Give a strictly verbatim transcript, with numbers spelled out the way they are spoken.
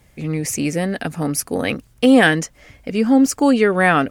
your new season of homeschooling. And if you homeschool year-round,